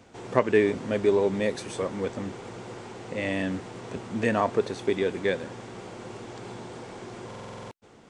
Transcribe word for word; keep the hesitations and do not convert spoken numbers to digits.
Probably do maybe a little mix or something with them, and then I'll put this video together.